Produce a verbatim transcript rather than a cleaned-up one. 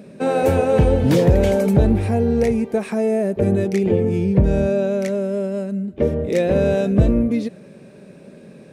يا من حليت حياتنا بالإيمان، يا من بج